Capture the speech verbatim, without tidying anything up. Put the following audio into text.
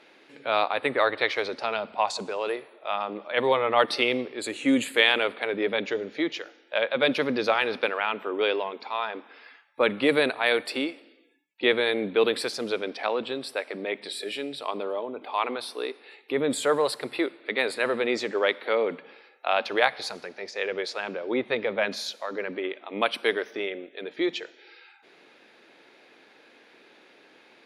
Uh, I think the architecture has a ton of possibility. Um, everyone on our team is a huge fan of kind of the event-driven future. Uh, event-driven design has been around for a really long time, but given IoT, given building systems of intelligence that can make decisions on their own autonomously, given serverless compute, again, it's never been easier to write code uh, to react to something thanks to A W S Lambda. We think events are going to be a much bigger theme in the future.